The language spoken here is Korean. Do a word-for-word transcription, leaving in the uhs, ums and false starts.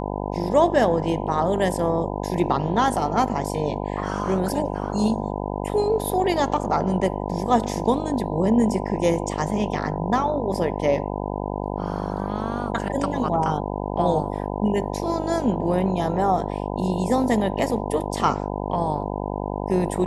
유럽의 어디 마을에서 둘이 만나잖아, 다시. 아, 그러면서 그랬나? 이 총소리가 딱 나는데 누가 죽었는지 뭐 했는지 그게 자세하게 안 나오고서 이렇게 아, 딱 그랬던 것 끝난 같다. 거야. 어. 어, 근데 이는 뭐였냐면 이 이 선생을 계속 쫓아. 어. 그